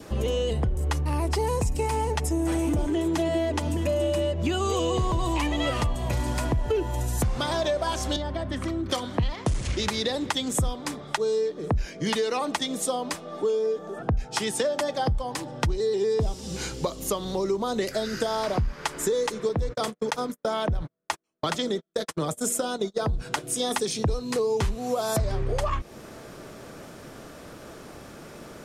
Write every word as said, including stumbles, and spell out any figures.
Yeah. I just can't do it. Mommy, babe, babe, you. My they bash me, I got the symptom. If you don't think some way, you they don't think some way. She say make I come way, but some old man they enter them. Say he go take them to Amsterdam. Imagine it techno as the sunny yam. Atia say she don't know who I am.